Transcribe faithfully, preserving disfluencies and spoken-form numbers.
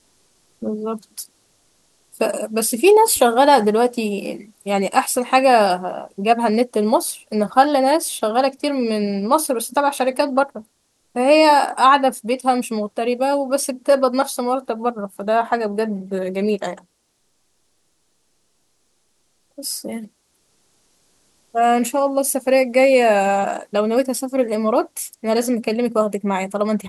بالظبط. ف... بس في ناس شغالة دلوقتي، يعني أحسن حاجة جابها النت لمصر إن خلى ناس شغالة كتير من مصر بس تبع شركات بره، فهي قاعدة في بيتها مش مغتربة وبس بتقبض نفس مرتب بره، فده حاجة بجد جميلة يعني. بس يعني فإن شاء الله السفرية الجاية لو نويت أسافر الإمارات أنا لازم أكلمك وأخدك معايا طالما أنت